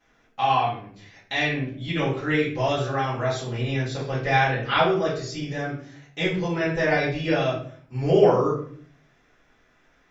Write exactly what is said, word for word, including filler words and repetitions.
um, and you know, create buzz around WrestleMania and stuff like that. And I would like to see them implement that idea more